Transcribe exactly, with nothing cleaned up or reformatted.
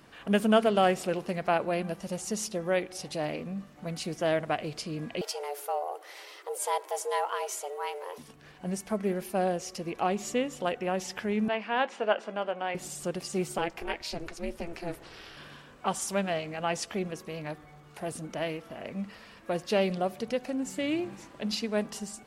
And there's another nice little thing about Weymouth that her sister wrote to Jane when she was there in about eighteen oh four and said there's no ice in Weymouth. And this probably refers to the ices, like the ice cream they had. So that's another nice sort of seaside connection, because we think of us swimming and ice cream as being a present day thing. Whereas Jane loved a dip in the sea, and she went to